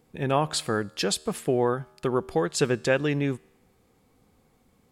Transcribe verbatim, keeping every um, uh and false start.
in Oxford just before the reports of a deadly new